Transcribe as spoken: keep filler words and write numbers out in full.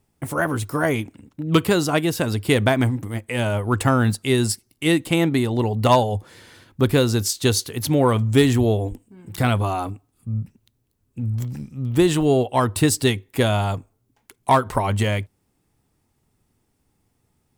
And Forever's great because I guess as a kid, Batman uh, Returns is, it can be a little dull because it's just, it's more a visual, kind of a visual artistic uh, art project.